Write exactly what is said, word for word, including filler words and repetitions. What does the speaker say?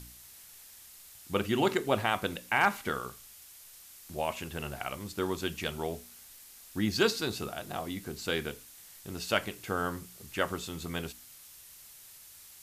But if you look at what happened after Washington and Adams, there was a general resistance to that. Now, you could say that in the second term of Jefferson's administration,